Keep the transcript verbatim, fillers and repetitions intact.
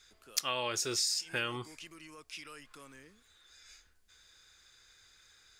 Oh, is this him?